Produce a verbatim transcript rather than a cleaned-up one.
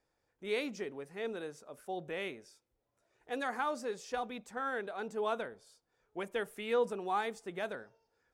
the aged with him that is of full days. And their houses shall be turned unto others, with their fields and wives together.